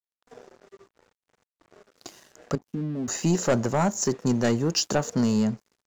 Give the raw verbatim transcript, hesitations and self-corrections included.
почему фифа двадцать не дает штрафные